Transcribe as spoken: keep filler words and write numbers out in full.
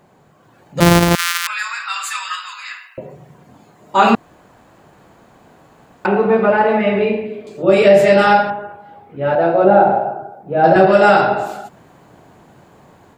अंग पे बनाने में भी वही ऐसे ना यादा गोला यादा गोला